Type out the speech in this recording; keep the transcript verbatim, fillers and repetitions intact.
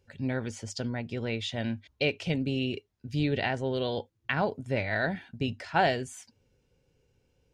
nervous system regulation, it can be viewed as a little out there because